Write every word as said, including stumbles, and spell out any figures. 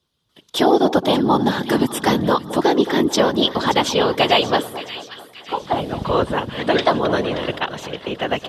郷土と天文の博物館の曽我館長にお話を伺います。今回の講座、どういったものになるか教えていただけ